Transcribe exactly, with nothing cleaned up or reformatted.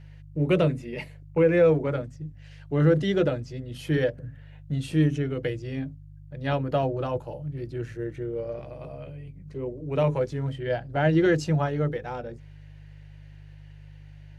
五个等级，我给列了五个等级。我说第一个等级，你去你去这个北京，你要么到五道口，这就是这个呃这个五道口金融学院，反正一个是清华，一个是北大的。